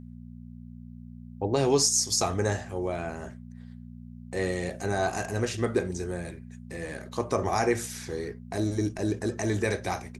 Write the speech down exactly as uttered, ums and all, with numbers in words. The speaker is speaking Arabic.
والله بص بص يا عمنا، هو آه، انا انا ماشي بمبدأ من زمان. آه، كتر معارف، آه، قلل قلل قلل قلل الدايره بتاعتك.